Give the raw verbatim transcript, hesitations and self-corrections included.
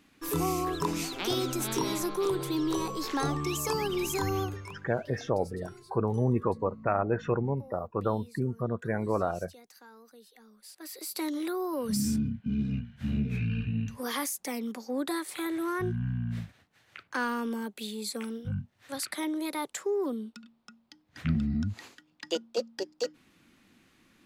Geht es dir so gut wie mir? Ich mag dich sowieso. È sobria, con un unico portale sormontato da un timpano triangolare. Sieht ja traurig aus. Was ist denn los? Du hast deinen Bruder verloren? Armer Bison. Was können wir da tun?